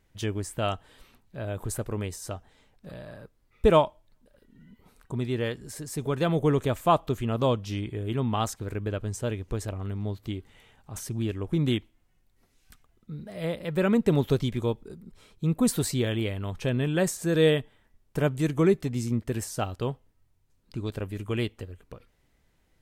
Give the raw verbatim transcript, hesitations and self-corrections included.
questa, eh, questa promessa. Eh, però, come dire, se, se guardiamo quello che ha fatto fino ad oggi eh, Elon Musk, verrebbe da pensare che poi saranno in molti a seguirlo. Quindi è, è veramente molto atipico. In questo sì è alieno, cioè nell'essere, tra virgolette, disinteressato, dico tra virgolette perché poi